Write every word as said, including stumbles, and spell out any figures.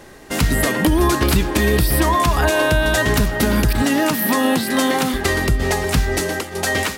Забудь теперь все это, так не важно.